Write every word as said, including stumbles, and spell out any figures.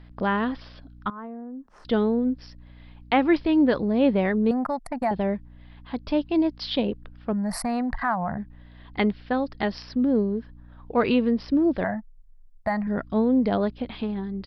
glass, iron, stones, everything that lay there mingled together, had taken its shape from the same power, and felt as smooth, or even smoother, than her own delicate hand.